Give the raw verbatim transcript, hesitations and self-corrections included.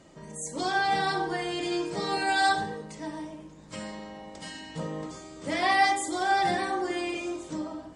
That's why I'm waiting for our time. That's what I'm waiting for.